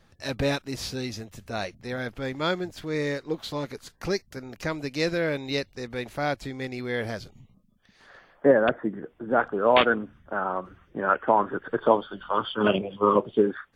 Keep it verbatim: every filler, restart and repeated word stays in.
about this season to date. There have been moments where it looks like it's clicked and come together, and yet there have been far too many where it hasn't. Yeah, that's exactly right. And, um, you know, at times it's, it's obviously frustrating as well because